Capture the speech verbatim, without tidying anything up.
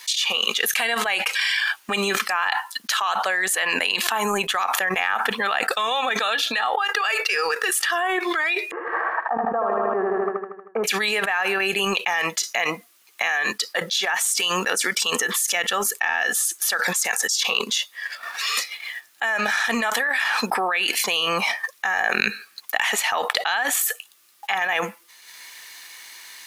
change. It's kind of like when you've got toddlers and they finally drop their nap and you're like, oh my gosh, now what do I do with this time, right? And so it's reevaluating and and and adjusting those routines and schedules as circumstances change. Um, another great thing um, that has helped us, and I